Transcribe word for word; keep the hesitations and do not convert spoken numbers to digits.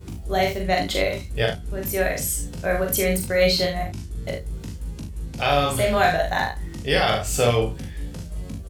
life adventure. Yeah. What's yours? Or what's your inspiration? Um, Say more about that. Yeah, so